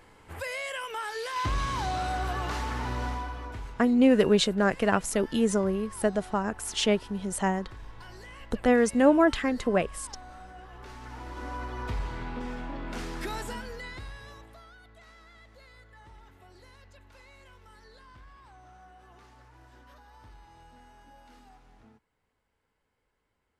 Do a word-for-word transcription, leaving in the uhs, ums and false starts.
I knew that we should not get off so easily, said the fox, shaking his head. But there is no more time to waste.